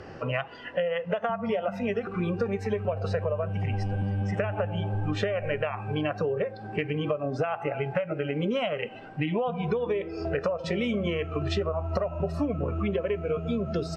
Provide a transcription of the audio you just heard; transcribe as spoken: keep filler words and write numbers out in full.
Eh, databili alla fine del quinto, inizio del quarto secolo avanti Cristo. Si tratta di lucerne da minatore che venivano usate all'interno delle miniere, dei luoghi dove le torce lignee producevano troppo fumo e quindi avrebbero intossicato